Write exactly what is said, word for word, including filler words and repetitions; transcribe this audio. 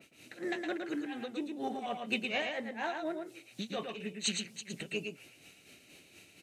끝난 건지 뭐가 어떻게 돼? 나 이렇게 이렇게